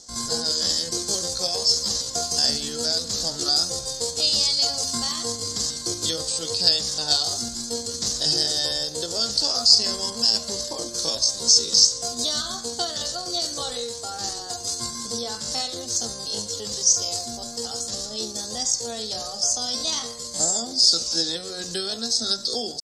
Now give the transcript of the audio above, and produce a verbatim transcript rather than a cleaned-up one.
podcast. Hej och välkomna. Hej allihopa. Josh och Kajsa här. Eh, det var ett tag sedan jag var med på podcasten sist. Ja, förra gången var det ju bara jag själv som introducerade podcasten och innan dess var det jag och sa ja. Ja, så det, det var nästan ett år